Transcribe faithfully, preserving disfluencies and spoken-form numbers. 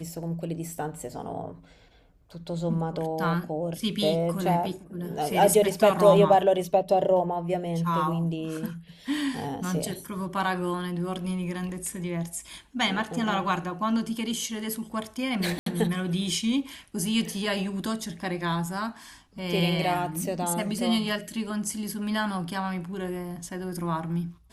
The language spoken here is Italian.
visto comunque le distanze sono tutto sommato Importante. Sì, corte, piccole, cioè piccole. Sì, eh, io rispetto a rispetto, io Roma. parlo rispetto a Roma ovviamente, Ciao. quindi eh, Non sì. c'è proprio paragone, due ordini di grandezza diversi. Bene, Mm, Martina, mm, allora mm. guarda, quando ti chiarisci le idee sul quartiere mi- me lo dici, così io ti aiuto a cercare casa. Ti E ringrazio se hai bisogno di tanto. altri consigli su Milano, chiamami pure che sai dove trovarmi.